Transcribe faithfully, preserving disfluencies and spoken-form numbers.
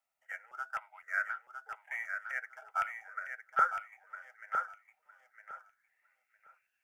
llanura camboyana, llanura camboyana, cerca, algunas, cerca, algunas, menores, menores.